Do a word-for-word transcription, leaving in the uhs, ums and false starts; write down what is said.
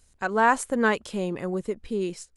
At last the night came, and with it peace.